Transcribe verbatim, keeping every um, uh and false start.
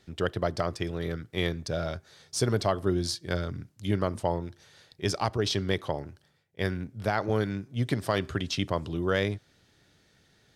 directed by Dante Lam, and uh, cinematographer is um, Yuen Man Fong, is Operation Mekong. And that one you can find pretty cheap on Blu-ray.